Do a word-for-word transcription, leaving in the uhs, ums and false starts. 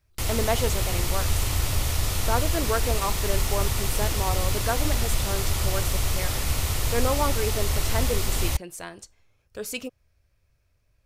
and the measures are getting worse. Rather than working off an informed consent model, the government has turned to coercive care. They're no longer even pretending to seek consent. They're seeking